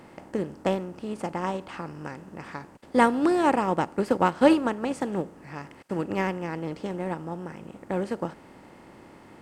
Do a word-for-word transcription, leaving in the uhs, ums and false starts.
ตื่นเต้นที่จะได้ทำมันนะคะแล้วเมื่อเราแบบรู้สึกว่าเฮ้ยมันไม่สนุกนะคะสมมติงานงานหนึ่งที่เอ็มได้รับมอบหมายเนี่ยเรารู้สึกว่า